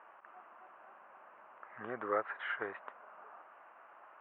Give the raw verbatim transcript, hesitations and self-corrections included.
мне двадцать шесть